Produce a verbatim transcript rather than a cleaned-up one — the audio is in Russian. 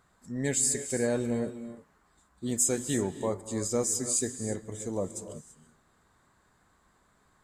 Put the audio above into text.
межсекториальную инициативу по активизации всех мер профилактики.